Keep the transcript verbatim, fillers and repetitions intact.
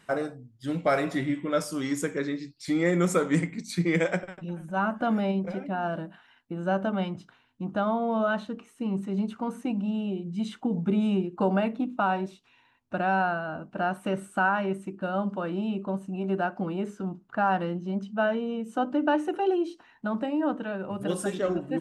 De um parente rico na Suíça que a gente tinha e não sabia que tinha. Exatamente, cara. Exatamente. Então, eu acho que sim, se a gente conseguir descobrir como é que faz para para acessar esse campo aí, e conseguir lidar com isso, cara, a gente vai só ter, vai ser feliz. Não tem outra outra Você já saída, vai ser ouviu